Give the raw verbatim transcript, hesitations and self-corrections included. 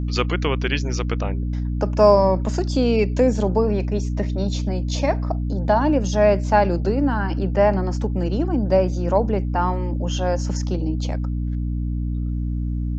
запитувати різні запитання. Тобто, по суті, ти зробив якийсь технічний чек, і далі вже ця людина йде на наступний рівень, де їй роблять там уже софтскільний чек.